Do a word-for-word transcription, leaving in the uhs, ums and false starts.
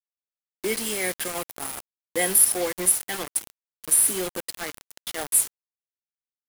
Didier Drogba then scored his penalty to seal the title for Chelsea.